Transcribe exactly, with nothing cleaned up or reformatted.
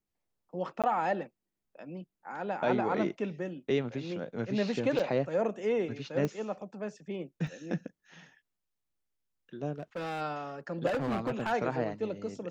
هو اخترع عالم، فاهمني؟ على على ايوه. عالم ايه كيل بيل، ايه مفيش فاهمني؟ ان مفيش مفيش مفيش كده حياه، طياره، ايه مفيش طياره ايه اللي ناس. هتحط فيها سفين، فاهمني؟ لا لا. فكان لا ضعيف هو من كل عامة حاجه، بصراحة زي ما قلت لك، يعني قصه